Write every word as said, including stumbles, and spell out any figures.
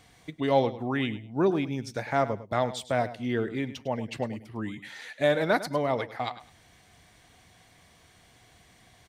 think we all agree really needs to have a bounce back year in twenty twenty-three. And, and that's Mo Alley-Cox.